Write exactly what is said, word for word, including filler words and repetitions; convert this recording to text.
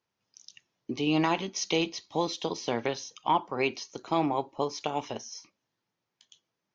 The United States Postal Service operates the Como Post Office.